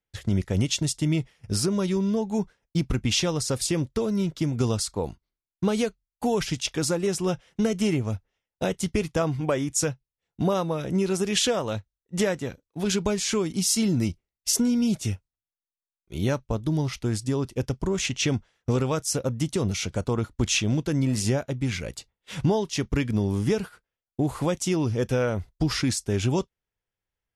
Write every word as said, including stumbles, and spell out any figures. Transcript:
верхними конечностями за мою ногу и пропищала совсем тоненьким голоском. «Моя кошечка залезла на дерево, а теперь там боится. Мама не разрешала. Дядя, вы же большой и сильный, снимите!» Я подумал, что сделать это проще, чем вырываться от детеныша, которых почему-то нельзя обижать. Молча прыгнул вверх, ухватил это пушистое живот